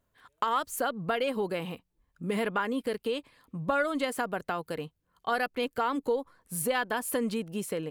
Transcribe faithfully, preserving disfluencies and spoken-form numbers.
آپ سب بڑے ہو گئے ہیں! مہربانی کر کے بڑوں جیسا برتاؤ کریں اور اپنے کام کو زیادہ سنجیدگی سے لیں۔